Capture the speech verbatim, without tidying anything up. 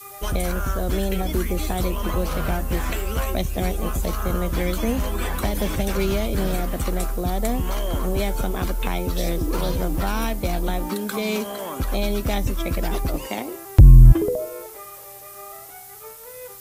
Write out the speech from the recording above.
And so me and hubby decided to go check out this restaurant in Clifton, New Jersey. We had the sangria and we had the pina colada, and we had some appetizers. It was a vibe. They had live D Js, and you guys should check it out, okay?